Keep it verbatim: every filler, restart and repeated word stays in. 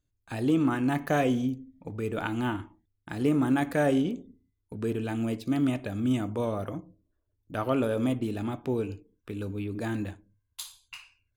Halim Manakai obedo anga? Halim Manakai obedo langwec me mita mia aboro dok oloyo medal mapol pi lobo Uganda.